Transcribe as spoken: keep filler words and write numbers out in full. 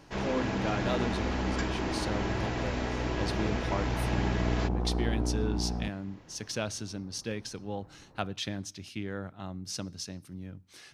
support and guide others in organizations. So we hope that as we impart through experiences and successes and mistakes, that we'll have a chance to hear um, some of the same from you.